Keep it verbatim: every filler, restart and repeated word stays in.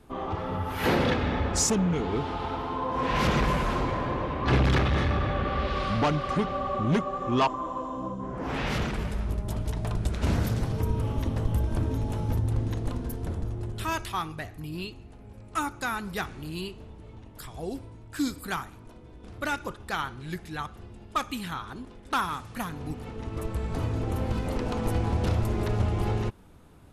เสนอบันทึกลึกลับท่าทางแบบนี้อาการอย่างนี้เขาคือใครปรากฏการณ์ลึกลับปาฏิหาริย์ตาพรานบุญ